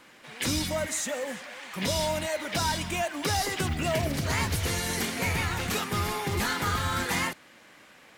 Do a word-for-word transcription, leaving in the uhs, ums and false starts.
Two for the show. Come on, everybody, get ready to blow. Let's do it again. Come on, come on.